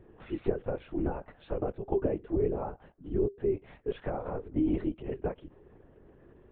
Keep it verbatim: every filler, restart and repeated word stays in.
Ofizialtasunak salbatuko gaituela diote, eskaraz bihirik ez dakit.